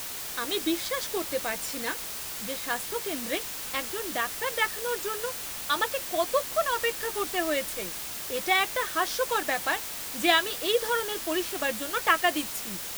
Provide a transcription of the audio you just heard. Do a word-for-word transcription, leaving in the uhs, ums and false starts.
আমি বিশ্বাস করতে পারছি না যে স্বাস্থ্য কেন্দ্রে একজন ডাক্তার দেখানোর জন্য আমাকে কতক্ষণ অপেক্ষা করতে হয়েছে। এটা একটা হাস্যকর ব্যাপার যে আমি এই ধরনের পরিষেবার জন্য টাকা দিচ্ছি।